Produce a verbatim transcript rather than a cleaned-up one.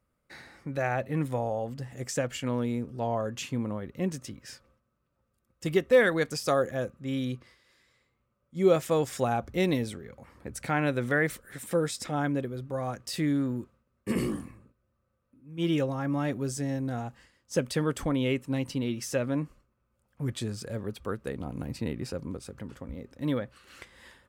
that involved exceptionally large humanoid entities. To get there, we have to start at the U F O flap in Israel. It's kind of the very f- first time that it was brought to media limelight was in uh, September twenty-eighth, nineteen eighty-seven, which is Everett's birthday, not nineteen eighty-seven, but September twenty-eighth. Anyway,